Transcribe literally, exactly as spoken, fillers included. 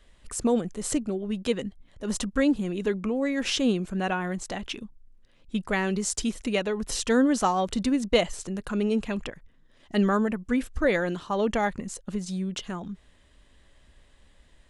Next moment the signal will be given that was to bring him either glory or shame from that iron statue. He ground his teeth together with stern resolve to do his best in the coming encounter, and murmured a brief prayer in the hollow darkness of his huge helm.